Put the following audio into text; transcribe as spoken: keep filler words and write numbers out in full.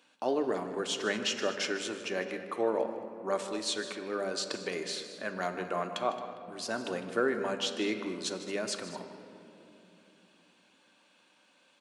All around were strange structures of jagged coral, roughly circular as to base and rounded on top, resembling very much the igloos of the Eskimo.